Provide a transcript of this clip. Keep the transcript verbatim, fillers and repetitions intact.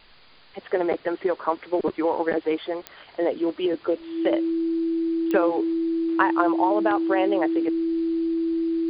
It's going to make them feel comfortable with your organization and that you'll be a good fit. So I, I'm all about branding. I think it's